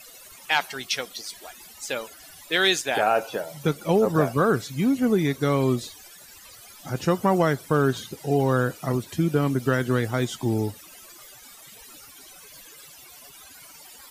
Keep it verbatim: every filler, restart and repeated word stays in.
after he choked his wife. So there is that. Gotcha. The old okay. reverse. Usually it goes, I choked my wife first, or I was too dumb to graduate high school.